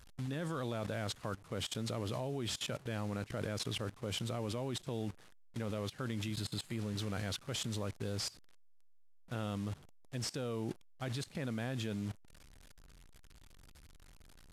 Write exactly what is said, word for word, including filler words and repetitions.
never allowed to ask hard questions. I was always shut down when I tried to ask those hard questions. I was always told, you know, that I was hurting Jesus' feelings when I asked questions like this. Um, and so I just can't imagine